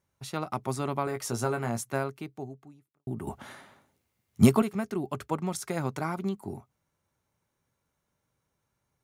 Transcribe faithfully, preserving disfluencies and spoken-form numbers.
šel a pozoroval, jak se zelené stélky pohupují v proudu. Několik metrů od podmořského trávníku